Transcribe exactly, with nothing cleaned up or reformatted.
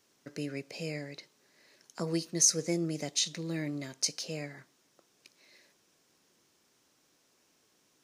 be repaired, a weakness within me that should learn not to care.